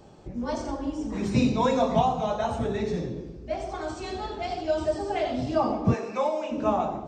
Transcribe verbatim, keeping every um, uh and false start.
No es lo mismo. You see, knowing about God, that's religion. ¿Ves? Conociendo de Dios, eso es religión. But knowing God